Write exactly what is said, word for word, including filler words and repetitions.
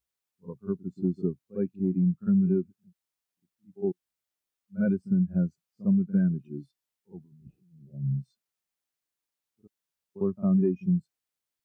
for purposes of placating primitive people, medicine has some advantages over machine guns. Solar foundations